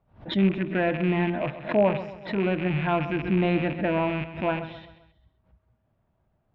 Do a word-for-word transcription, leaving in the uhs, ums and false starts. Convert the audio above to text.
Gingerbread men are forced to live in houses made of their own flesh.